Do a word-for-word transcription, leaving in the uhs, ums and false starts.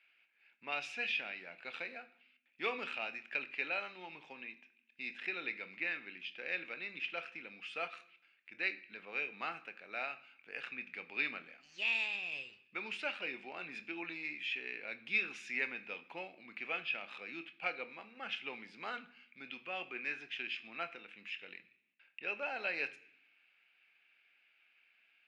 מעשה שהיה כך היה. יום אחד התקלקלה לנו המכונית. היא התחילה לגמגם ולהשתעל ואני נשלחתי למוסך כדי לברר מה התקלה ואיך מתגברים עליה. ייי! במוסך היבואן הסבירו לי שהגיר סיים את דרכו ומכיוון שהאחריות פגה ממש לא מזמן, מדובר בנזק של שמונת אלפים שקלים. ירדה עליי